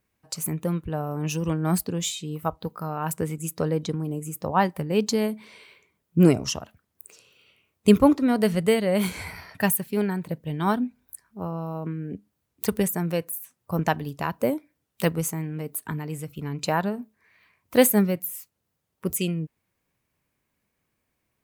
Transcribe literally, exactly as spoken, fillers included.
ce se întâmplă în jurul nostru și faptul că astăzi există o lege, mâine există o altă lege, nu e ușor. Din punctul meu de vedere, ca să fii un antreprenor, trebuie să înveți contabilitate, trebuie să înveți analiză financiară, trebuie să înveți puțin